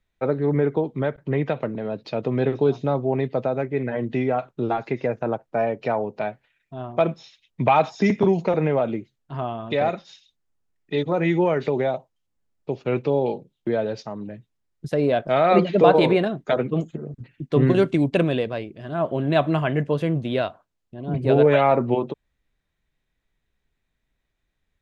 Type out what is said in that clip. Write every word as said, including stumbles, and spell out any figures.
पता क्यों मेरे को, मैं नहीं था पढ़ने में अच्छा, तो मेरे को हाँ इतना वो नहीं पता था कि नाइन्टी ला के कैसा लगता है, क्या होता है। हाँ पर बात थी प्रूव करने वाली हाँ कि यार करेक्ट। एक बार ईगो हर्ट हो गया तो फिर तो कोई आ जाए सामने। सही है यार। और हाँ, यहाँ पे बात ये भी है तो ना, कर। तुम तुमको जो हम्म। ट्यूटर मिले भाई है ना, उनने अपना हंड्रेड परसेंट दिया, है ना, कि अगर वो भाई यार वो तो